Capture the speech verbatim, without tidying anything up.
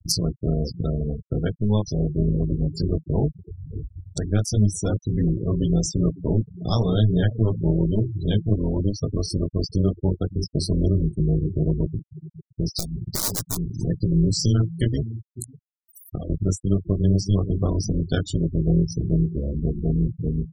svoje vekomoc, alebo robiť na cieľokov, tak viac sa mi chce akoby robiť na cieľokov, ale z nejakého dôvodu, z nejakého dôvodu sa proste do toho cieľokov takým spôsobom nerobí na tú robotu. Niekedy musím, keby, ale pre cieľokov nemusím, a tým pádom sa mi ťačí do toho domice, do toho domice, do toho domice.